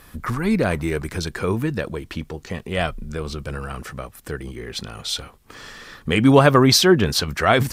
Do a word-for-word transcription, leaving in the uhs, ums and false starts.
Great idea because of COVID. That way people can't, yeah, those have been around for about thirty years now. So maybe we'll have a resurgence of drive